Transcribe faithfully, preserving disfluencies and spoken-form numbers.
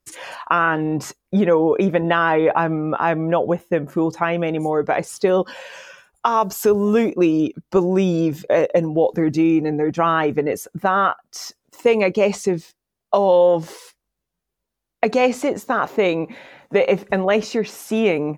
And, you know, even now I'm I'm not with them full time anymore, but I still absolutely believe in what they're doing and their drive. And it's that thing, I guess, of of I guess it's that thing that if unless you're seeing